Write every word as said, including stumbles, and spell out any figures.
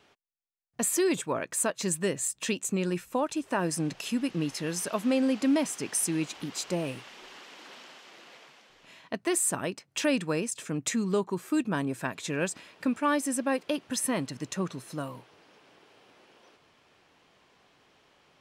A sewage works such as this treats nearly forty thousand cubic metres of mainly domestic sewage each day. At this site, trade waste from two local food manufacturers comprises about eight percent of the total flow.